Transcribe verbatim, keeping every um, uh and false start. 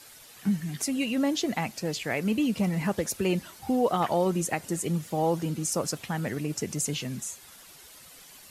Mm-hmm. So you, you mentioned actors, right? Maybe you can help explain who are all these actors involved in these sorts of climate-related decisions.